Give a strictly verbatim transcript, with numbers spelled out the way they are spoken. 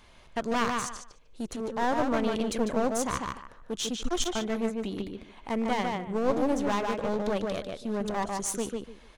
At last, he threw all the money into an old sack, which he pushed under his bead, and then, rolled in his ragged old blanket, he went off to sleep.